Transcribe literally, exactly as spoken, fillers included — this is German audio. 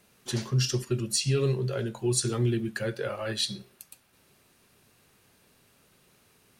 den Kunststoff reduzieren und eine große Langlebigkeit erreichen.